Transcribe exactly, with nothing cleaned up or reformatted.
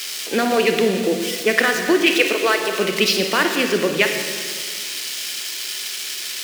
На мою думку, якраз будь-які провладні політичні партії зобов'язані